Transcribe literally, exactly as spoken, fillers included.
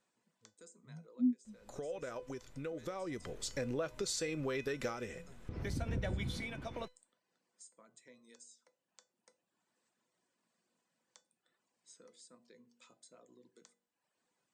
It doesn't matter, like I said. Crawled out with no valuables and left the same way they got in. There's something that we've seen a couple of... Spontaneous. So if something pops out a little bit